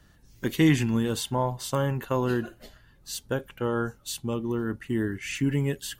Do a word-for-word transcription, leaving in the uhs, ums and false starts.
Occasionally, a small, cyan-colored Spectre smuggler appears, shooting at